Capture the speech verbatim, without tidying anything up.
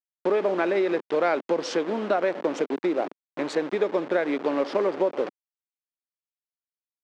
prueba una ley electoral por segunda vez consecutiva en sentido contrario y con los solos votos